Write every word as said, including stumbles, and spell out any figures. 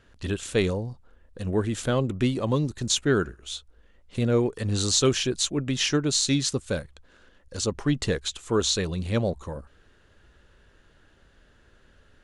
Did it fail, and were he found to be among the conspirators, Hanno and his associates would be sure to seize the fact as a pretext for assailing Hamilcar.